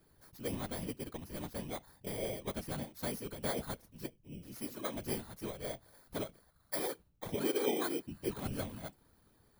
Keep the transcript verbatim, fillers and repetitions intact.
すでにまた出てるかもしれませんが、えー、私はね、最終回だいはち、シーズンワンがだいはちわで、ただ、え、これで終わりっていう感じだもんね。